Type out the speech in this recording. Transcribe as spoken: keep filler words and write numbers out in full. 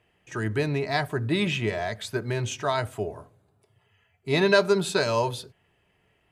been the aphrodisiacs that men strive for. In and of themselves,